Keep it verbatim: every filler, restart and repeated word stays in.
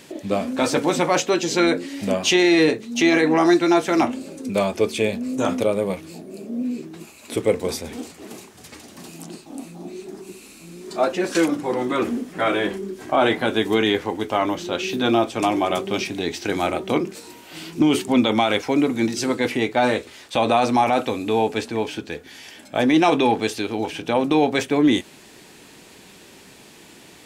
Da. Ca să poți să faci tot ce, să, da. ce, ce e regulamentul național. Da, tot ce da. într-adevăr. Super păsări. Acesta e un porumbel care are categorie făcută anul ăsta și de național maraton și de extrem maraton. Nu spun de mare fonduri, gândiți-vă că fiecare, sau de azi maraton, două peste opt sute. Ai mei n-au două peste opt sute, au două peste o mie.